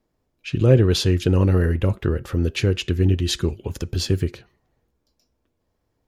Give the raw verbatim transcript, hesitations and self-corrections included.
She later received an honorary doctorate from the Church Divinity School of the Pacific.